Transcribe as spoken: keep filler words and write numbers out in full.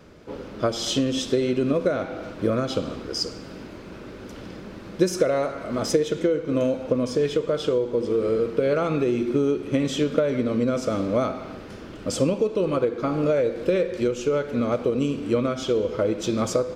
発信しているのがヨナ書なんです。ですから、まあ、聖書教育のこの聖書箇所をこうずっと選んでいく編集会議の皆さんは、そのことまで考えてヨシュア記の後にヨナ書を配置なさっ